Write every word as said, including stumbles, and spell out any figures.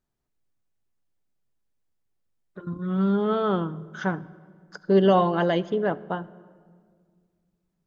อ๋อค่ะคือลองอะไรที่แบบว่า